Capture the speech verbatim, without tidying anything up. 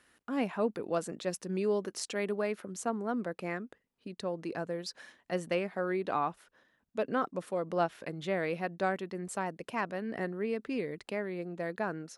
I hope it wasn't just a mule that strayed away from some lumber camp, he told the others as they hurried off, but not before Bluff and Jerry had darted inside the cabin and reappeared carrying their guns.